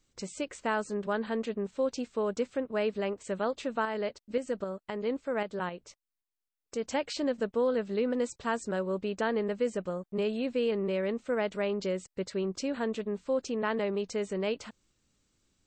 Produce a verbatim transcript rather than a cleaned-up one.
to six thousand one hundred forty-four different wavelengths of ultraviolet, visible, and infrared light. Detection of the ball of luminous plasma will be done in the visible, near U V and near infrared ranges, between two hundred forty nanometers and eight